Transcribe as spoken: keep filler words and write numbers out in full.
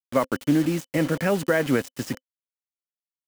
opportunities and propels graduates to succeed.